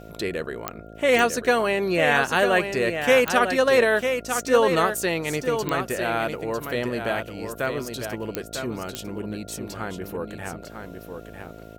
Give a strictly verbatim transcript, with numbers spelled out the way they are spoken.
date everyone. Hey, date how's it everyone. going? Yeah, hey, I like going? Dick. Yeah, Kay, talk to you later. Kay, talk Still to you later. not saying anything Still to my dad or family back east. That was just a little bit too much and would need some time before it could happen.